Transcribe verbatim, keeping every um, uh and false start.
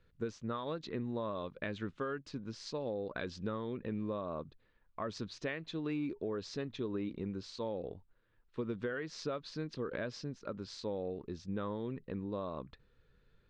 Thus knowledge and love, as referred to the soul as known and loved, are substantially or essentially in the soul, for the very substance or essence of the soul is known and loved.